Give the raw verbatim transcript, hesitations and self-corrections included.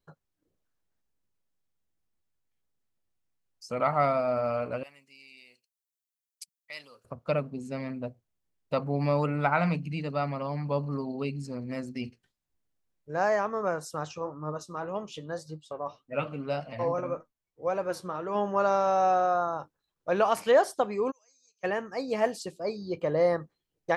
صراحة الأغاني دي حلوة تفكرك بالزمن ده. طب وما والعالم الجديدة بقى، مروان بابلو وويجز والناس دي؟ لا يا عم، ما بسمعش ما بسمع لهمش الناس دي بصراحة. يا راجل لا يعني انت. ولا ب... ولا بسمع لهم ولا ولا اصل يا اسطى بيقولوا اي كلام، اي هلس في اي كلام.